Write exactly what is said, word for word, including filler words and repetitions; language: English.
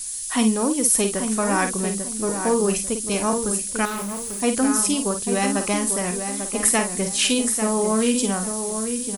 I know you say that for argument that you always take the opposite ground. I don't see what you have against her, except that she is so original.